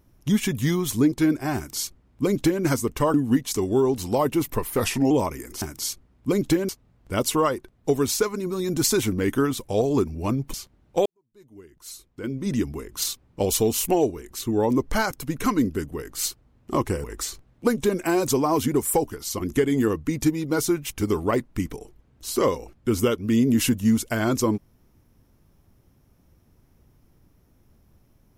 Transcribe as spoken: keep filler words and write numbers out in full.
You should use LinkedIn Ads. LinkedIn has the target to reach the world's largest professional audience. Ads. LinkedIn, that's right. Over seventy million decision makers all in one place. All the big wigs, then medium wigs. Also small wigs who are on the path to becoming big wigs. Okay, wigs. LinkedIn Ads allows you to focus on getting your B two B message to the right people. So, does that mean you should use ads on